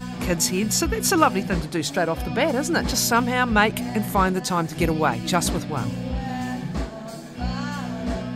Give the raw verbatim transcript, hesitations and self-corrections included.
kids' heads, so that's a lovely thing to do straight off the bat, isn't it? Just somehow make and find the time to get away, just with one.